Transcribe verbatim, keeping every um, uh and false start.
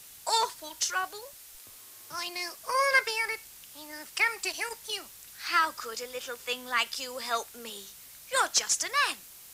awful trouble. I know all about it, and I've come to help you. How could a little thing like you help me? You're just an ant.